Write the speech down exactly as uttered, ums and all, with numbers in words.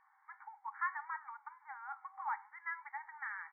มันถูกกว่าค่าน้ำมันรถตั้งเยอะเมื่อก่อนก็นั่งไปได้ตั้งนาน